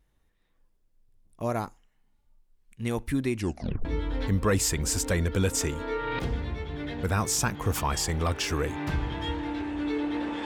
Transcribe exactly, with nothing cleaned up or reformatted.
Ora ne ho più dei giochi. Embracing sustainability without sacrificing luxury.